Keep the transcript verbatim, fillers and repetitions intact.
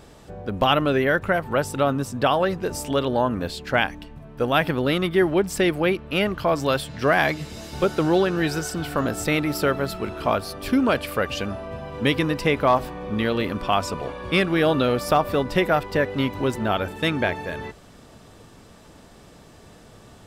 The bottom of the aircraft rested on this dolly that slid along this track. The lack of a landing gear would save weight and cause less drag, but the rolling resistance from its sandy surface would cause too much friction, making the takeoff nearly impossible. And we all know soft field takeoff technique was not a thing back then.